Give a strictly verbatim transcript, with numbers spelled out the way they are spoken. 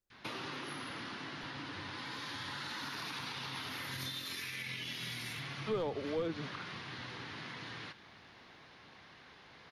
对，我。